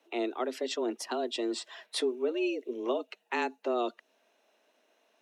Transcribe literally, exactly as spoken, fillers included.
and artificial intelligence to really look at the